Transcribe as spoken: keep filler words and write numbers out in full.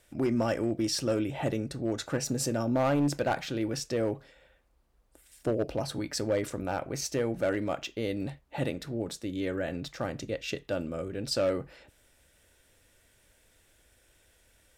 we might all be slowly heading towards Christmas in our minds, but actually we're still four plus weeks away from that. We're still very much in heading towards the year end, trying to get shit done mode. And so